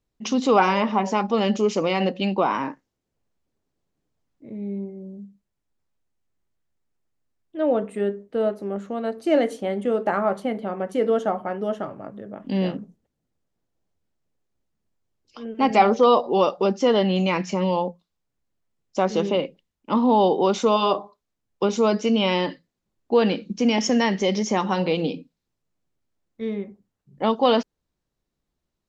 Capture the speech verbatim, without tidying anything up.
出去玩好像不能住什么样的宾馆？嗯，那我觉得怎么说呢？借了钱就打好欠条嘛，借多少还多少嘛，对吧？这样。嗯，那假如嗯说我我借了你两千欧交学嗯费，然后我说我说今年过年今年圣诞节之前还给你，嗯。然后过了